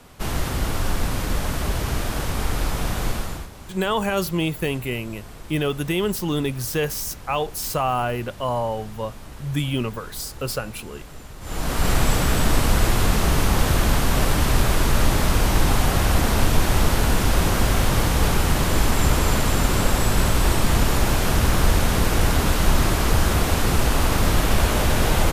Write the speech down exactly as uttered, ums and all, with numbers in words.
Now has me thinking, you know, the Daemon Saloon exists outside of the universe, essentially.